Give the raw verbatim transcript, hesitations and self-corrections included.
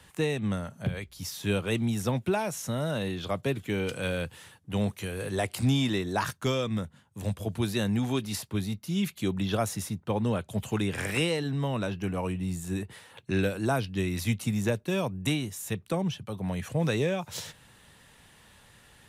système euh, qui serait mis en place. Hein, et je rappelle que euh, donc euh, la C N I L et l'Arcom vont proposer un nouveau dispositif qui obligera ces sites porno à contrôler réellement l'âge de leur l'âge des utilisateurs dès septembre. Je ne sais pas comment ils feront d'ailleurs.